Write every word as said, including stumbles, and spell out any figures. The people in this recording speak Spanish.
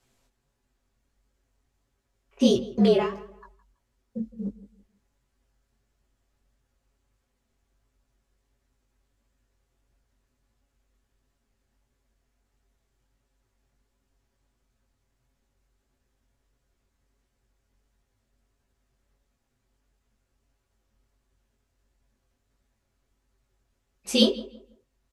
Sí, mira. ¿Sí?